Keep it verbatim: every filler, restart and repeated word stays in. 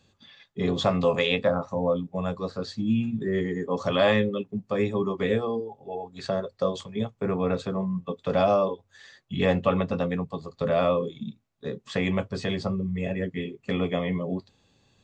eh, usando becas o alguna cosa así, eh, ojalá en algún país europeo o quizás en Estados Unidos, pero por hacer un doctorado y eventualmente también un postdoctorado y eh, seguirme especializando en mi área, que, que es lo que a mí me gusta.